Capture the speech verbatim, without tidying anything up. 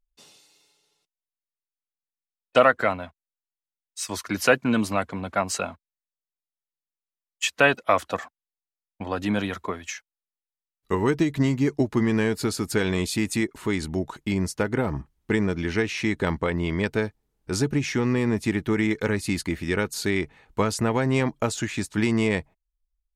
Тараканы. С восклицательным знаком на конце. Читает автор Владимир Яркович. В этой книге упоминаются социальные сети Facebook и Instagram, принадлежащие компании Meta, запрещенные на территории Российской Федерации по основаниям осуществления